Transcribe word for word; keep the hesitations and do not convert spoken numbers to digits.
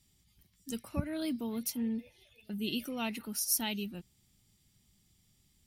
The Quarterly Bulletin of the Ecological Society of